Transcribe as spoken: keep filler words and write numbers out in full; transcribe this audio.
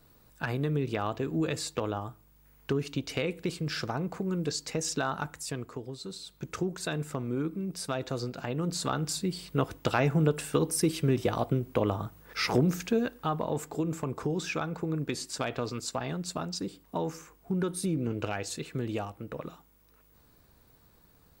eine Milliarde U S-Dollar. Durch die täglichen Schwankungen des Tesla-Aktienkurses betrug sein Vermögen zweitausendeinundzwanzig noch dreihundertvierzig Milliarden Dollar, schrumpfte aber aufgrund von Kursschwankungen bis zweitausendzweiundzwanzig auf hundertsiebenunddreißig Milliarden Dollar.